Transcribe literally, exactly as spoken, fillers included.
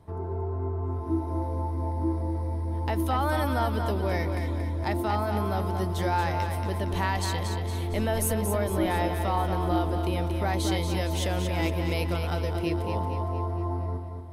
I've fallen in love with the work. I've fallen in love with the drive, with the passion, and most importantly, I have fallen in love with the impression you have shown me I can make on other people.